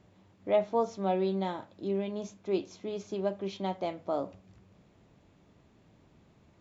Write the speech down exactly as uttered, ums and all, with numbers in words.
Raffles Marina Ernani Street Sri Siva Krishna Temple